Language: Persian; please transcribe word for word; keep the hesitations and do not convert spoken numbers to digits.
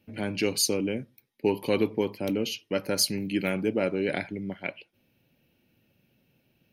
پنجاه ساله، پرکار و پرتلاش و تصمیم گیرنده برای اهل محل